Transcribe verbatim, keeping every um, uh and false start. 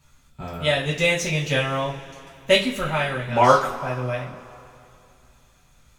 Uh, yeah, the dancing in general. Thank you for hiring us, Mark. by the way.